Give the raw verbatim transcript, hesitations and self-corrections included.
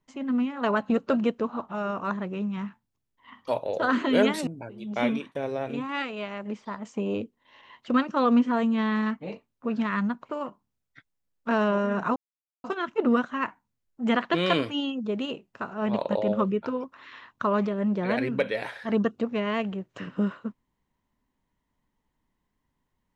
sih namanya, lewat YouTube gitu, eee, olahraganya. Oh oh, ya Soalnya bisa pagi-pagi jalan. iya iya bisa sih. Cuman kalau misalnya punya anak tuh, eee, aku kan anaknya dua, Kak, jarak deket Mmm. nih. Jadi kalau Oh nikmatin oh, hobi tuh a kalau agak jalan-jalan ribet ya? ribet juga gitu.